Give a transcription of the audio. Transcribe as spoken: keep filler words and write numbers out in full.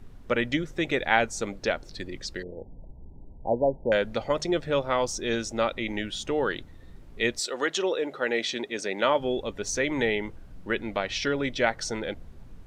but I do think it adds some depth to the experience. As I said, The Haunting of Hill House is not a new story. Its original incarnation is a novel of the same name written by Shirley Jackson and